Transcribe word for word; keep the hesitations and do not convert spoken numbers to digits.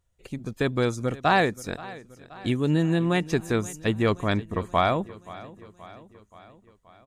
які до тебе звертаються, і вони не мечаться з Ideal Client Profile,